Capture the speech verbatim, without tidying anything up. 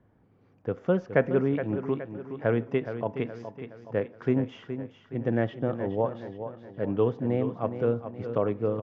The first category includes heritage orchids that clinch international awards and those named after historical